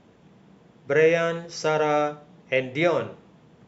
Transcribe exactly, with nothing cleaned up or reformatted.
Brayan Sara and Deon